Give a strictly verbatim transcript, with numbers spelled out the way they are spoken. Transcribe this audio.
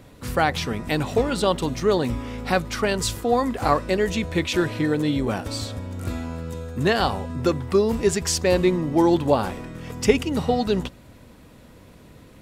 fracturing, and horizontal drilling have transformed our energy picture here in the U S. Now, the boom is expanding worldwide, taking hold in